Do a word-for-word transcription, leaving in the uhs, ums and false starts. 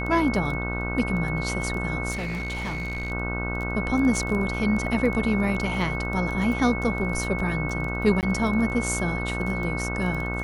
Ride on, we can manage this without so much help." Upon this broad hint, everybody rode ahead, while I held the horse for Brandon, who went on with his search for the loose girth.